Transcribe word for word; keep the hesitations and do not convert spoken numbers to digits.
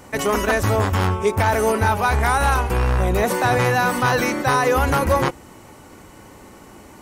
He hecho un rezo y cargo una bajada. En esta vida maldita yo no confío.